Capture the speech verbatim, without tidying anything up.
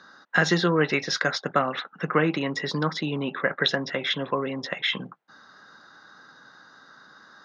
As is already discussed above, the gradient is not a unique representation of orientation.